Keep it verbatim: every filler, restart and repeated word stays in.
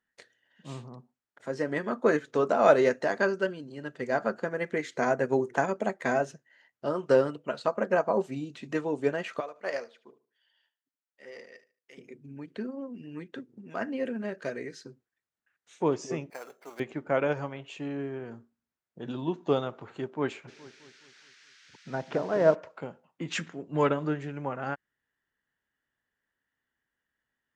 Uhum. Fazia a mesma coisa toda hora, ia até a casa da menina, pegava a câmera emprestada, voltava pra casa andando pra só pra gravar o vídeo e devolver na escola pra ela, tipo, é é muito muito maneiro, né, cara, isso. Pô, sim, Tipo, cara, tu vê que o cara realmente ele lutou, né, porque, poxa, naquela época e, tipo, morando onde ele morava